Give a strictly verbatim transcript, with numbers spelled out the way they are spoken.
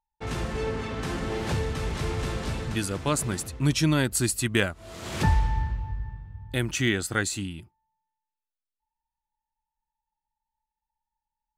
Безопасность начинается с тебя. эм че эс России.